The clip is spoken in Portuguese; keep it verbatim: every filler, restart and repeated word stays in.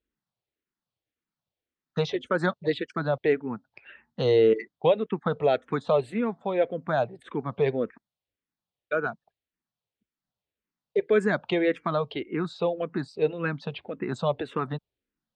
Deixa eu te fazer deixa eu te fazer uma pergunta. Eh, quando tu foi pra lá, tu foi sozinho ou foi acompanhado? Desculpa a pergunta. Aham. E pois é, porque eu ia te falar o quê? Eu sou uma pesso eu não lembro se eu te contei, eu sou uma pessoa aven